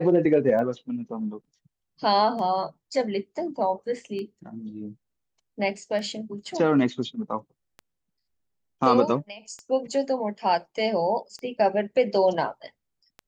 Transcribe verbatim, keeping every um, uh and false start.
Hypothetical थे यार बचपन में तो हम लोग। हाँ हाँ, जब लिखते हैं तो ऑब्वियसली। हाँ जी। नेक्स्ट क्वेश्चन पूछो। चलो नेक्स्ट क्वेश्चन बताओ। हाँ तो बताओ। नेक्स्ट बुक जो तुम उठाते हो उसकी कवर पे दो नाम है,